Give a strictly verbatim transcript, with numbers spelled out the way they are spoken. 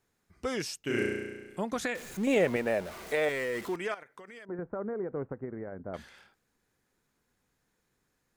Pystyy. Onko se Nieminen? Ei, kun Jarkko Niemisessä on neljätoista kirjainta.